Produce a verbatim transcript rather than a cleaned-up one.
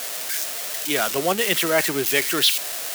Yeah, the one that interacted with Victor